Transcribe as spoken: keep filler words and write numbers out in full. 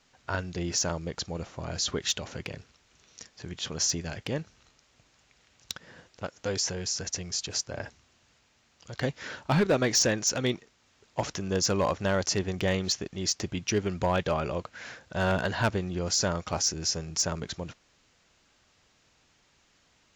and the sound mix modifier switched off again. So we just want to see that again. That, those those settings just there. Okay, I hope that makes sense. I mean, often there's a lot of narrative in games that needs to be driven by dialogue, uh, and having your sound classes and sound mix modifiers